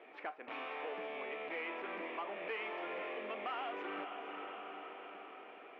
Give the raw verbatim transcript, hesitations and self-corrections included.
Schat en oh, ik weet het, waarom weten om mijn mazen?